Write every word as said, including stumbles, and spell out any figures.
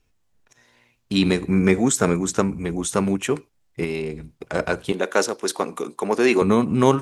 Y me, me gusta, me gusta, me gusta mucho. Eh, a- aquí en la casa, pues, cuan- co- como te digo, no, no